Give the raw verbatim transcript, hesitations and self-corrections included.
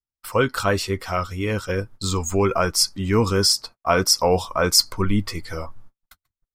erfolgreiche Karriere sowohl als Jurist als auch als Politiker.